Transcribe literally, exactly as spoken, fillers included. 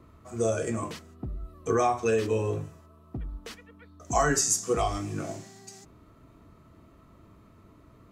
the, you know, the rock label, the artists he's put on, you know,